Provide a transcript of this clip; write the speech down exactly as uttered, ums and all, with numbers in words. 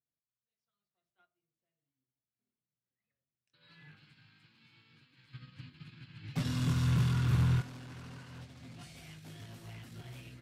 Next song is called Stop the Insanity.